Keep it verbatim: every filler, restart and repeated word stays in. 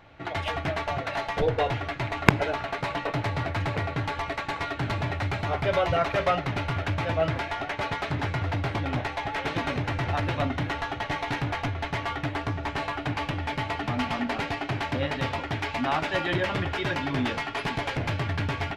ओ बाप, आंखें बंद, आंखें बंद, आंखें बंद, आंखें बंद, बंद बंद। ये देखो नाक से जड़ी है ना मिट्टी लगी हुई है।